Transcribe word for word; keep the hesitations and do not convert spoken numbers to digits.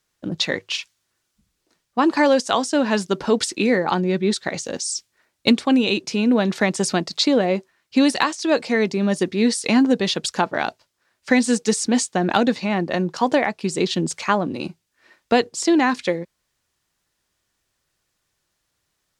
in the church. Juan Carlos also has the Pope's ear on the abuse crisis. In twenty eighteen, when Francis went to Chile, he was asked about Karadima's abuse and the bishop's cover-up. Francis dismissed them out of hand and called their accusations calumny. But soon after,